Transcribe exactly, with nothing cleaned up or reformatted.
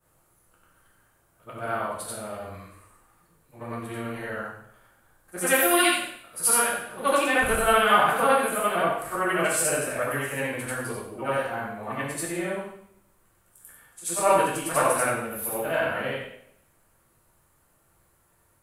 about um, what I'm doing here. Because I feel like, so looking at the thumbnail, I feel like the thumbnail pretty much says everything in terms of what I'm wanting to do. Just all the details haven't been filled in, right?